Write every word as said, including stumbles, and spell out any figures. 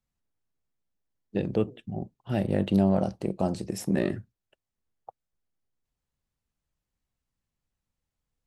で、どっちも、はい、やりながらっていう感じですね。